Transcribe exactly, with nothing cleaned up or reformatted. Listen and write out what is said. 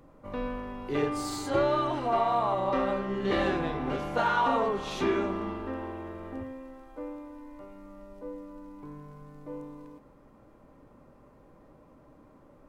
It's so hard living without you.